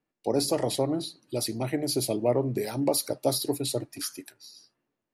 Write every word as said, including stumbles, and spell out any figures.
Por estas razones, las imágenes se salvaron de ambas catástrofes artísticas.